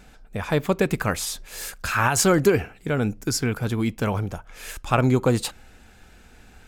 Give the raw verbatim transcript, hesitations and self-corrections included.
네, hypotheticals, 가설들이라는 뜻을 가지고 있다고 합니다. 발음교까지 참